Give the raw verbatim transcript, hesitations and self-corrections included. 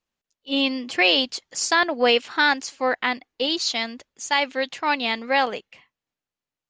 In Dredge, Soundwave hunts for an ancient Cybertronian relic.